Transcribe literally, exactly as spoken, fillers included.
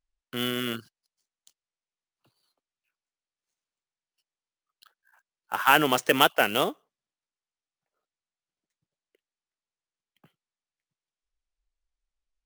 Mm. Ajá, nomás te matan, ¿no?